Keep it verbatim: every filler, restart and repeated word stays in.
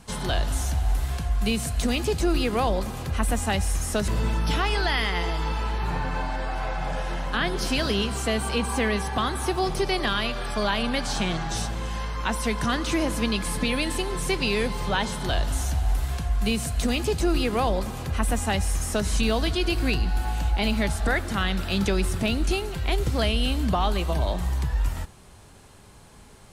Let's. This twenty-two-year-old has a size so Thailand. And Chile says it's irresponsible to deny climate change, as her country has been experiencing severe flash floods. This twenty-two-year-old has a sociology degree, and in her spare time enjoys painting and playing volleyball.